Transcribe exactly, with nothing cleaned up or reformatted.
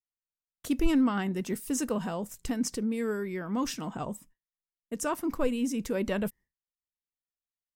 Keeping in mind that your physical health tends to mirror your emotional health, it's often quite easy to identify